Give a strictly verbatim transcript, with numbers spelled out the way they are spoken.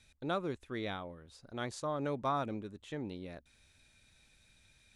Another three hours, and I saw no bottom to the chimney yet.